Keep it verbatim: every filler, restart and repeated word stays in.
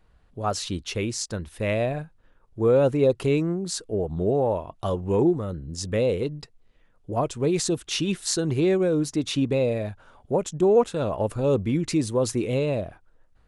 Was she chaste and fair, worthy a king's, or more a Roman's bed? What race of chiefs and heroes did she bear? What daughter of her beauties was the heir?